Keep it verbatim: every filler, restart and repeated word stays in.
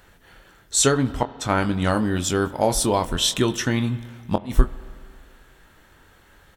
Serving part-time in the Army Reserve also offers skill training, money for